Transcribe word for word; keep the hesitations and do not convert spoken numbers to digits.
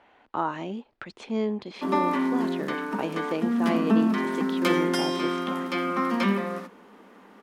I pretend to feel flattered by his anxiety to secure me as his guest.